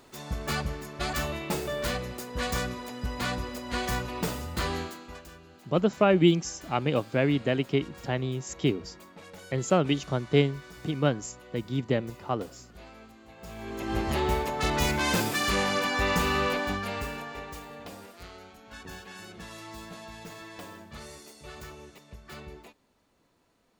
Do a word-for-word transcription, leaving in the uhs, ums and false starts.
Butterfly wings are made of very delicate tiny scales, and some of which contain pigments that give them colors.